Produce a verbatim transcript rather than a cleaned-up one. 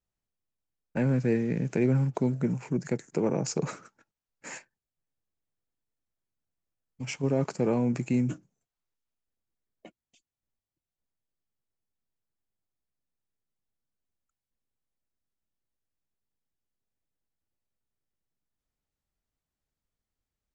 أيوة تق- تقريبا هونج كونج المفروض كانت تبقى العاصمة. مشهورة أكتر أه من بكين.